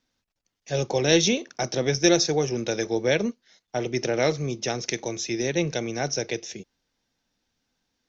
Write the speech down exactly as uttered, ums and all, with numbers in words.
El Col·legi, a través de la seva Junta de Govern, arbitrarà els mitjans que considere encaminats a aquest fi.